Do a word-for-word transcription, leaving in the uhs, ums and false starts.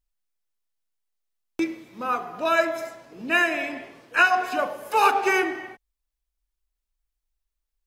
Keep my wife's name out your fucking